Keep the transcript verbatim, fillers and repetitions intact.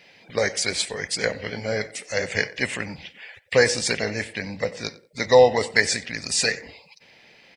like this, for example. And I've, I've had different places that I lived in, but the, the goal was basically the same.